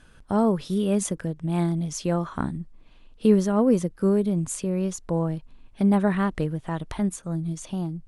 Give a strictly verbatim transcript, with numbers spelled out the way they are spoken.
Oh, he is a good man, is Johann. He was always a good and serious boy, and never happy without a pencil in his hand.